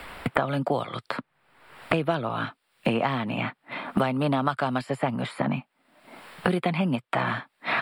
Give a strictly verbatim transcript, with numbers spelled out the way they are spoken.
että olen kuollut. Ei valoa, ei ääniä, vain minä makaamassa sängyssäni. Yritän hengittää,